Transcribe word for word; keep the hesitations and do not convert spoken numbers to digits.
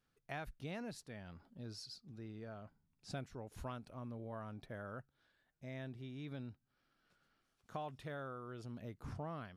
Afghanistan is the uh, central front on the war on terror, and he even called terrorism a crime.